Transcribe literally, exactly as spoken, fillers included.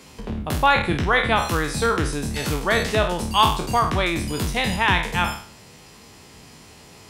A fight could break out for his services if the Red Devils opt to part ways with Ten Hag after